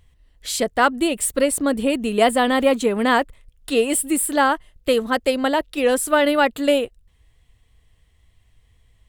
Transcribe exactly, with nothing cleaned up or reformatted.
शताब्दी एक्स्प्रेसमध्ये दिल्या जाणाऱ्या जेवणात केस दिसला तेव्हा ते मला किळसवाणे वाटले.